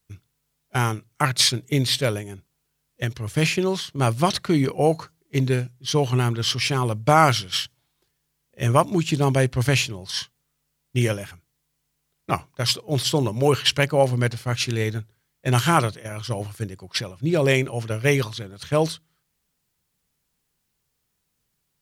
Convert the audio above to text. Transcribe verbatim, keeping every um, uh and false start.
aan artsen, instellingen en professionals. Maar wat kun je ook in de zogenaamde sociale basis? En wat moet je dan bij professionals neerleggen? Nou, daar ontstond een mooi gesprek over met de fractieleden. En dan gaat het ergens over, vind ik ook zelf. Niet alleen over de regels en het geld.